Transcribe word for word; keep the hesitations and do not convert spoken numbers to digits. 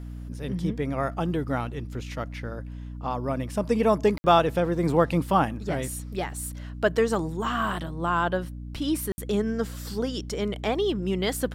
and mm-hmm. keeping our underground infrastructure uh, running. Something you don't think about if everything's working fine, yes, right? Yes, yes. But there's a lot, a lot of pieces in the fleet, in any municipal